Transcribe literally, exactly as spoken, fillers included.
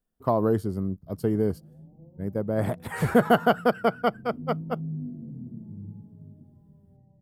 call racism. I'll tell you this, it ain't that bad.